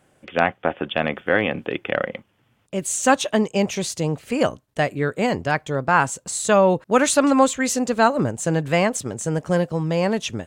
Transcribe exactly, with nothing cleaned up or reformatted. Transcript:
exact pathogenic variant they carry. It's such an interesting field that you're in, Doctor Abbas. So what are some of the most recent developments and advancements in the clinical management